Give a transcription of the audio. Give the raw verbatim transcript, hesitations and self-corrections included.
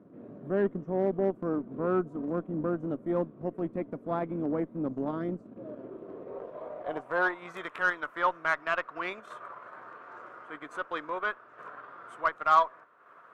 Very controllable for birds, working birds in the field. Hopefully take the flagging away from the blinds. And it's very easy to carry in the field. Magnetic wings, so you can simply move it, swipe it out,